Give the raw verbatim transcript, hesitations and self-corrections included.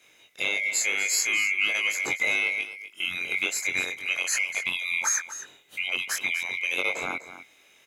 Investigate